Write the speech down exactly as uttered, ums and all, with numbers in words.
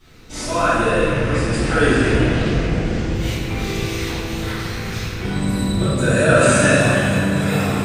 Oh yeah, this is crazy. What the hell?